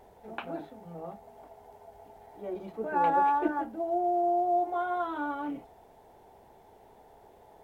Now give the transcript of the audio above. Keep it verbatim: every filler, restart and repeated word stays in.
Вышел? Я и не слышала.